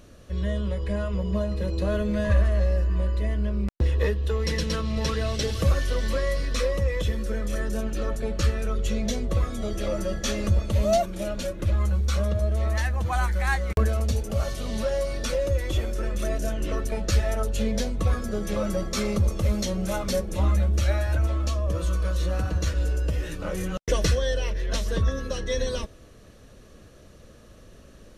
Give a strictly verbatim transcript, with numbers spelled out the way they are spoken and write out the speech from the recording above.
En la cama maltratarme, me tienen. Estoy enamorado de cuatro, baby. Siempre me dan lo que quiero, chingan cuando yo les digo. En verdad me ponen cara. Algo para la calle. Enamorado de cuatro, baby. Siempre me dan lo que quiero, chingan cuando yo les digo. En verdad me ponen pero. Yo soy casado. Hay una afuera, la segunda tiene la.